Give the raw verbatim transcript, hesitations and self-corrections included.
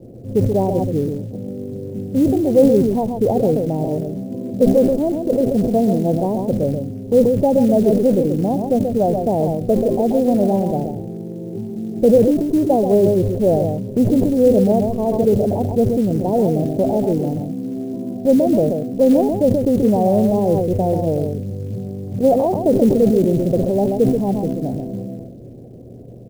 strategy. Even the way we talk to others matters. If we're constantly complaining or gossiping, we're spreading negativity not just to ourselves, but to everyone around us. But if we choose our words with care, we can create a more positive and uplifting environment for everyone. Remember, we're not just shaping our own lives with our words. We're also contributing to the collective consciousness.